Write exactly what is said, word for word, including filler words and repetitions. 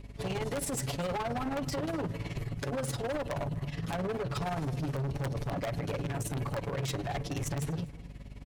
And this is K Y one oh two. It was horrible. I remember calling the people who pulled the plug. I forget, you know, some corporation back east. I said,